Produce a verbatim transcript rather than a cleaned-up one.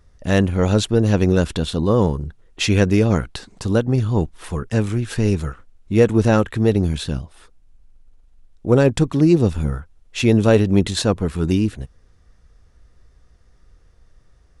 and her husband having left us alone, she had the art to let me hope for every favor, yet without committing herself. When I took leave of her, she invited me to supper for the evening.